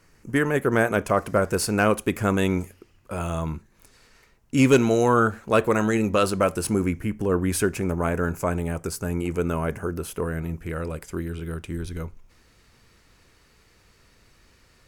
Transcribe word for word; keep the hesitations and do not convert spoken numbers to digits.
Beer Maker Matt and I talked about this, and now it's becoming um, even more like when I'm reading buzz about this movie, people are researching the writer and finding out this thing, even though I'd heard the story on N P R like three years ago or two years ago.